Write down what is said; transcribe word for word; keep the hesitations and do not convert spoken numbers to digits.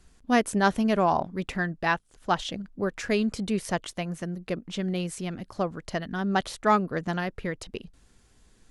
Why, it's nothing at all, returned Beth, flushing. We're trained to do such things in the gymnasium at Cloverton, and I'm much stronger than I appear to be.